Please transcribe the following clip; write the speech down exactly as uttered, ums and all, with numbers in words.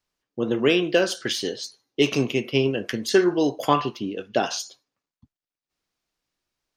When the rain does persist, it can contain a considerable quantity of dust.